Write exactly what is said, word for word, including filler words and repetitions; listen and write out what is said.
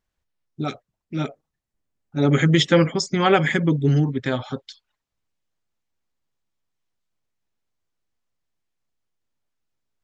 لا لا، انا ما بحبش تامر حسني ولا بحب الجمهور بتاعه حتى.